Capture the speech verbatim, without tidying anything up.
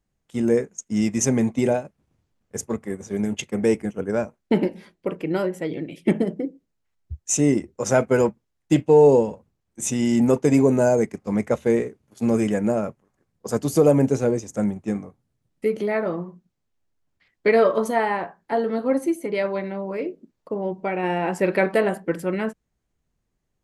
chilaquiles y dice mentira, es porque desayuné un chicken bake en realidad. Porque no desayuné. Sí, o sea, pero tipo, si no te digo nada de que tomé café, pues no diría nada. O sea, tú solamente sabes si están mintiendo. Sí, claro. Pero, o sea, a lo mejor sí sería bueno, güey, como para acercarte a las personas